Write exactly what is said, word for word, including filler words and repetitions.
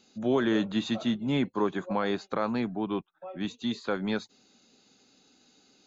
Более десяти дней против моей страны будут вестись совместные